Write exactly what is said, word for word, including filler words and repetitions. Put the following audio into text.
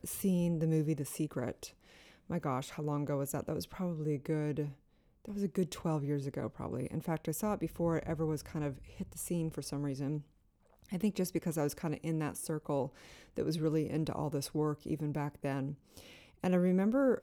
seen the movie The Secret. My gosh, how long ago was that? That was probably a good, that was a good twelve years ago, probably. In fact, I saw it before it ever was kind of hit the scene for some reason. I think just because I was kind of in that circle that was really into all this work even back then. And I remember